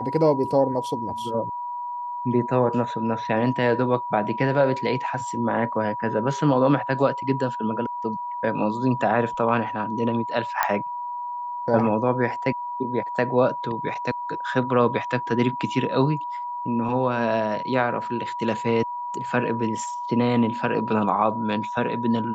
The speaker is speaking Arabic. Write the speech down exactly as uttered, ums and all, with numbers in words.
بعد كده هو بيطور نفسه بنفسه. بالظبط. بيطور نفسه بنفسه، يعني انت يا دوبك بعد كده بقى بتلاقيه يتحسن معاك وهكذا. بس الموضوع محتاج وقت جدا في المجال الطبي، فاهم قصدي؟ انت عارف طبعا احنا عندنا مئة ألف حاجة. فاهم. فالموضوع بيحتاج بيحتاج وقت وبيحتاج خبرة وبيحتاج تدريب كتير قوي، إن هو يعرف الاختلافات، الفرق بين السنان، الفرق بين العظم، الفرق بين